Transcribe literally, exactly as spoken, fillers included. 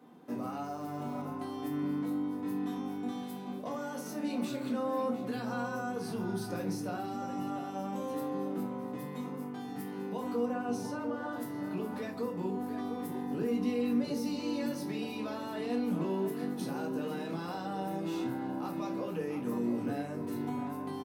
O lásce vím všechno, drahá, zůstaň stát. Pokora sama, kluk jako buk, lidi mizí a zbývá jen hluk. Přátelé máš a pak odejdou hned.